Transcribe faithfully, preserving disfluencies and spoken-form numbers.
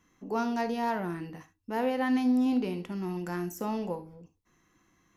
Mu ggwanga lya Rwanda babeera n'ennyindo entono nga nsongovu.